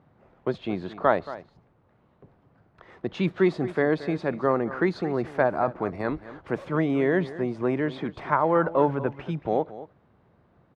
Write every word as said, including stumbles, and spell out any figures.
was Jesus Christ. The chief priests and Pharisees had grown increasingly fed up with him. For three years, these leaders who towered over the people